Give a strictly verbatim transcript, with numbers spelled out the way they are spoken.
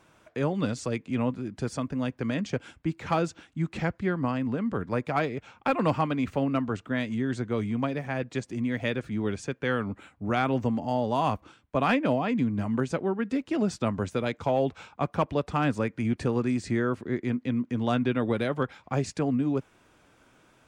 illness, like, you know, to, to something like dementia, because you kept your mind limbered. Like, I, I don't know how many phone numbers, Grant, years ago you might have had just in your head if you were to sit there and rattle them all off. But I know I knew numbers that were ridiculous numbers that I called a couple of times, like the utilities here in, in, in London or whatever. I still knew what